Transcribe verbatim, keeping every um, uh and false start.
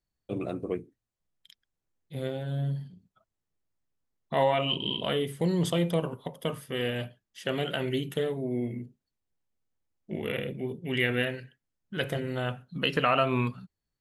من الاندرويد؟ آه، هو الايفون مسيطر اكتر في شمال امريكا و... و... واليابان، لكن بقية العالم